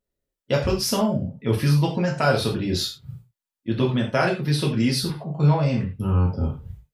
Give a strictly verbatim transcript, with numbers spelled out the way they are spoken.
E a produção, eu fiz um documentário sobre isso. E o documentário que eu fiz sobre isso concorreu ao Emmy. Ah, tá.